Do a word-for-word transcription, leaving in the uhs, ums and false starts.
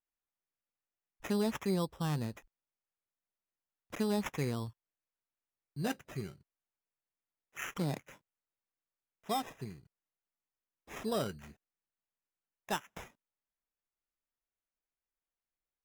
Terrestrial planet. Terrestrial. Neptune. Stick. Phosphine. Sludge. Dot.